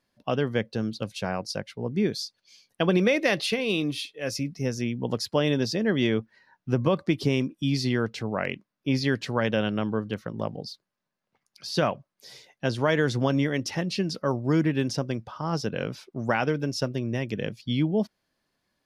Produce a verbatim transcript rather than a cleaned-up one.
other victims of child sexual abuse. And when he made that change, as he as he will explain in this interview, the book became easier to write, easier to write on a number of different levels. So, as writers, when your intentions are rooted in something positive rather than something negative, you will